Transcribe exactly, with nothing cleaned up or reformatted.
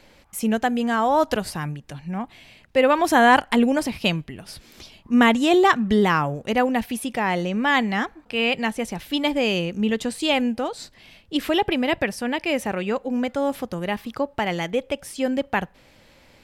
sino también a otros ámbitos, ¿no? Pero vamos a dar algunos ejemplos. Mariela Blau era una física alemana que nace hacia fines de mil ochocientos y fue la primera persona que desarrolló un método fotográfico para la detección de partículas